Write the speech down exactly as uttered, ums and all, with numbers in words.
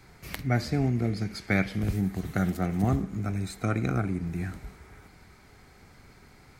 Va ser un dels experts més importants del món de la història de l'Índia.